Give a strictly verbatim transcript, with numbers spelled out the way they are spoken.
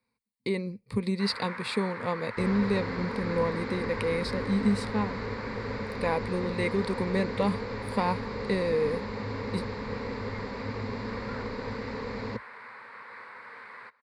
en politisk ambition om at indlemme den nordlige del af Gaza i Israel. Der er blevet lækket dokumenter fra øh,